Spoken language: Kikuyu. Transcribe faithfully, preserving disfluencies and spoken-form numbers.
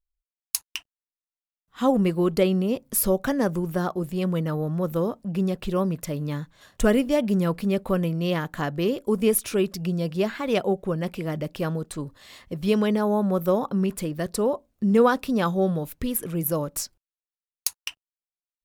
Hau mĩgũnda-inĩ, coka na thutha ũthiĩ mwena wa ũmotho nginya kilomita inya. Twarithia nginya ũkinye kona-inĩ ya kambĩ, ũthiĩ straight nginyagia harĩa ũkuona kĩganda kĩa mũtu. Thiĩ mwena wa ũmotho mita ithatũ, nĩ wakinya Home of Peace Resort.